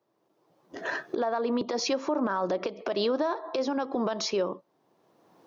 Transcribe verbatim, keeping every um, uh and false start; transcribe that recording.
La delimitació formal d'aquest període és una convenció.